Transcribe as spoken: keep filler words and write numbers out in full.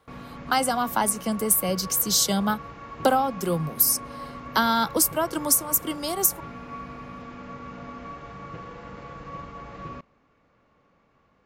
Mas é uma fase que antecede, que se chama pródromos. Ah, os pródromos são as primeiras...